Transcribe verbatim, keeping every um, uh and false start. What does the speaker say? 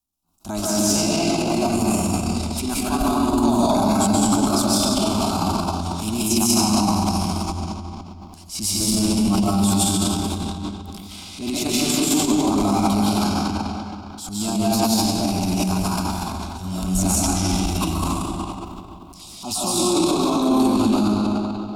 Tra i sisè e la vita, fino a quando ancora non scoppia sua storia, inizia a parlare. Si sveglia guardando sul sole. Le ricerche sul suo con la macchina. Sognare la sua verità, non sa. Al solito